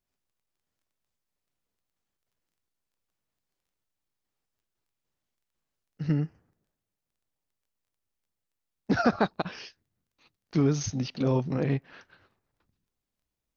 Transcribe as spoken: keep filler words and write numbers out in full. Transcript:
Mhm. Du wirst es nicht glauben, ey.